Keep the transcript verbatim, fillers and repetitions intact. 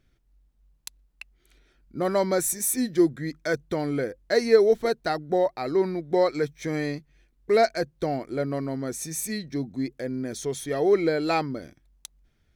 Nɔnɔme si si dzogoe etɔ̃ le eye woƒe tagbɔ alo nugbɔ le tsyɔ̃e kple etɔ̃ le nɔnɔme si si dzogoe ene susɔeawo le la me.